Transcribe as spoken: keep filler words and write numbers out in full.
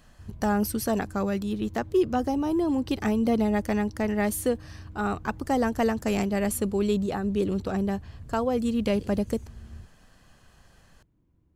tentang susah nak kawal diri. Tapi bagaimana mungkin anda dan rakan-rakan rasa, uh, apakah langkah-langkah yang anda rasa boleh diambil untuk anda kawal diri daripada ket-